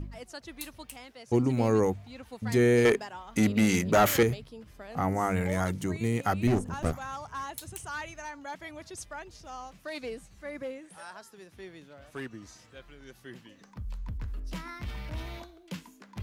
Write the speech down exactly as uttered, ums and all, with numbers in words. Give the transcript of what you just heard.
Olúmọ Rock jẹ́ ibi ìgbafẹ́ àwọn arìnrìn-àjò ní Abẹ́òkúta. As the society that I'm repping, which is French, so freebies, freebies. Uh, it has to be the freebies, right? Freebies, definitely the freebies.